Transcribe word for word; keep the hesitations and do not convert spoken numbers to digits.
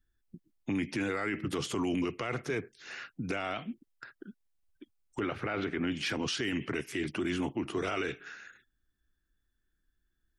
un itinerario piuttosto lungo e parte da quella frase che noi diciamo sempre, che il turismo culturale